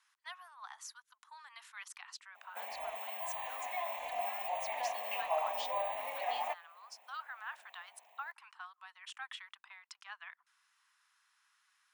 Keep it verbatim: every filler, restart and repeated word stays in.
Nevertheless, with the pulmoniferous gastropods, or land snails, the parent is preceded by courtship. For these animals, though hermaphrodites, are compelled by their structure to pair together.